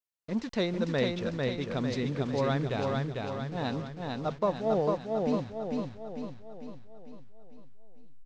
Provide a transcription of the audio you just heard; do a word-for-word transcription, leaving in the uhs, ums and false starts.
Entertain the major, the major comes in before I'm down, I'm down, and, and above all, be, be, be, be.